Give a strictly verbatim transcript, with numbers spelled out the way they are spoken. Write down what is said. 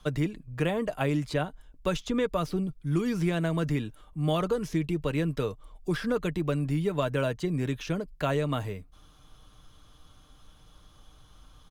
मधील grand आइलच्या पश्चिमेपासून लुईझियानामधील Morgan सिटीपर्यंत उष्णकटिबंधीय वादळाचे निरीक्षण कायम आहे.